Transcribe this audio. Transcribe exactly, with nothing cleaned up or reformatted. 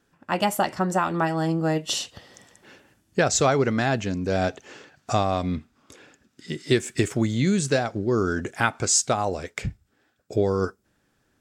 I guess that comes out in my language. Yeah, so I would imagine that um, if if we use that word apostolic or